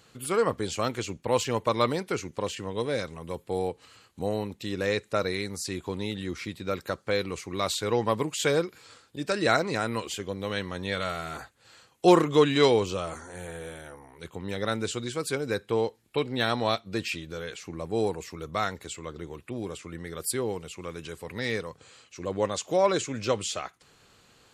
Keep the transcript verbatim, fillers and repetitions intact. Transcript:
Ma penso anche sul prossimo Parlamento e sul prossimo governo, dopo Monti, Letta, Renzi, Conigli usciti dal cappello sull'asse Roma-Bruxelles, gli italiani hanno, secondo me in maniera orgogliosa eh, e con mia grande soddisfazione, detto torniamo a decidere sul lavoro, sulle banche, sull'agricoltura, sull'immigrazione, sulla legge Fornero, sulla buona scuola e sul Jobs Act.